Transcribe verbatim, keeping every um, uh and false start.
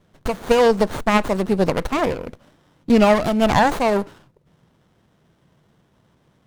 to fill the spots of the people that retired, you know, and then also